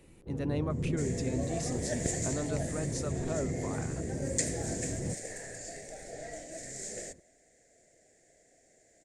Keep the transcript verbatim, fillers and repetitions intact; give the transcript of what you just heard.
in the name of purity and decency, and under threats of hellfire.